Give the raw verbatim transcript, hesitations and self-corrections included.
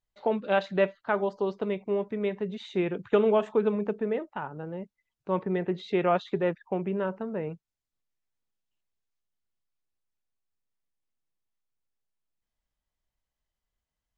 Eu acho que deve ficar gostoso também com uma pimenta de cheiro, porque eu não gosto de coisa muito apimentada, né? Então a pimenta de cheiro eu acho que deve combinar também.